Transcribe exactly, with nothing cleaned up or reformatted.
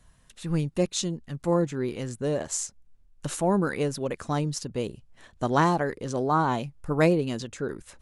between fiction and forgery is this. The former is what it claims to be. The latter is a lie parading as a truth.